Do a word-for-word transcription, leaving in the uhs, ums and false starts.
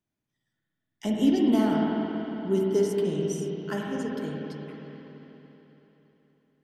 And even now, with this case, I hesitate.